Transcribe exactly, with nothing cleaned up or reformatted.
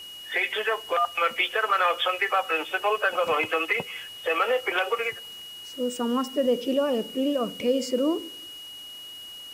ସେଇଠୁ ଯୋଉ टीचर माने अछंती बा प्रिंसिपल तांको रहितंती से माने पिला को सो समस्त देखिलो एप्रिल अट्ठाईस रु